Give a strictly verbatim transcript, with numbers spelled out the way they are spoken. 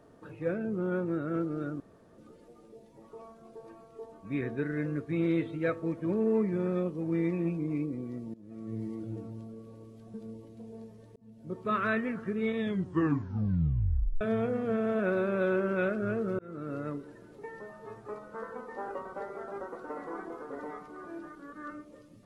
بيهدر النفيس يقوتو يغوي بالطعال الكريم